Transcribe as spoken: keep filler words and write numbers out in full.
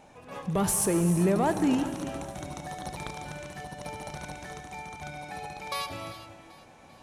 Бассейн для воды.